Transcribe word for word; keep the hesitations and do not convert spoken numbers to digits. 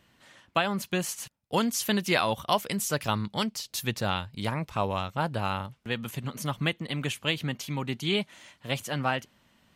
bei uns bist. Uns findet ihr auch auf Instagram und Twitter, Young Power Radar. Wir befinden uns noch mitten im Gespräch mit Timo Didier, Rechtsanwalt